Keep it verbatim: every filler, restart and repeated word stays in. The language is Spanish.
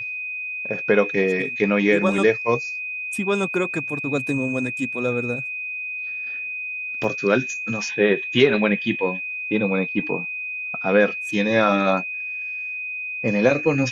Espero que, Sí. que no lleguen Igual muy no, lejos. sí, igual no creo que Portugal tenga un buen equipo, la verdad. Portugal, no sé, tiene un buen equipo, tiene un buen equipo. A ver, tiene Sí. a... En el arco no